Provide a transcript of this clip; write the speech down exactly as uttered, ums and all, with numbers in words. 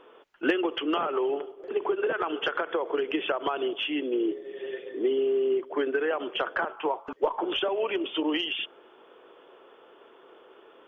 Lengo tunalo ni kuendelea na mchakato wa kurejesha amani nchini, ni kuendelea mchakato wa kumshauri msuluhishi